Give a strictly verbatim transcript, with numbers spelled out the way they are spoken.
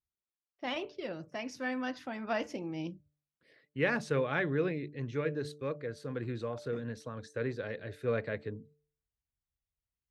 Thank you. Thanks very much for inviting me. Yeah, so I really enjoyed this book as somebody who's also in Islamic studies. I, I feel like I could